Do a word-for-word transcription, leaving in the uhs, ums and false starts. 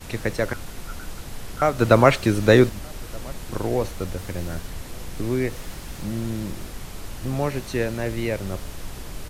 Хотя, правда, домашки задают просто до хрена. Вы можете, наверное,